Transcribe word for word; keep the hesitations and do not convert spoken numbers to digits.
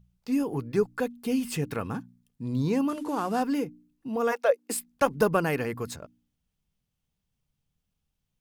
त्यो उद्योगका केही क्षेत्रमा नियमनको अभावले मलाई त स्तब्ध बनाइरहेको छ।